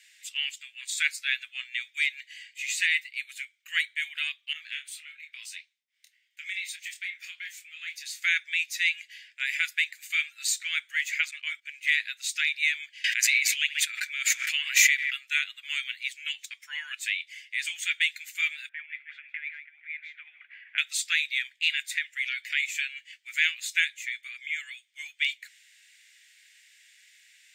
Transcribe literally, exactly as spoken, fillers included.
Arsenal on Saturday and the one nil win. She said it was a great build-up. I'm absolutely buzzing. The minutes have just been published from the latest F A B meeting. Uh, it has been confirmed that the Sky Bridge hasn't opened yet at the stadium, as it is linked to a commercial partnership, and that at the moment is not a priority. It has also been confirmed that the building was engaged will be installed at the stadium in a temporary location without a statue, but a mural will be